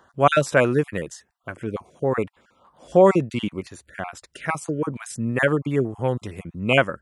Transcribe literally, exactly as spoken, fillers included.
whilst I live in it, after the horrid, horrid deed which is past, Castlewood must never be a home to him, never.